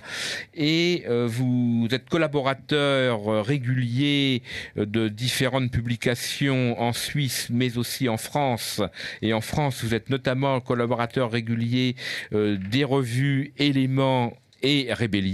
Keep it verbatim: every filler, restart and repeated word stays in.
Et euh, vous êtes collaborateur régulier de différentes publications en Suisse, mais aussi en France. Et en France, vous êtes notamment collaborateur régulier euh, des revues Éléments et Rébellion.